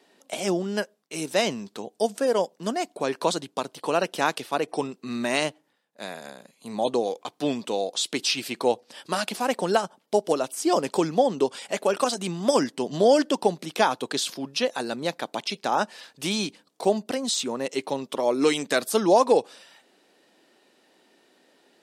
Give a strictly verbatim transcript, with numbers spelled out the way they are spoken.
è un evento, ovvero non è qualcosa di particolare che ha a che fare con me eh, in modo appunto specifico, ma ha a che fare con la popolazione, col mondo. È qualcosa di molto, molto complicato che sfugge alla mia capacità di comprensione e controllo. In terzo luogo,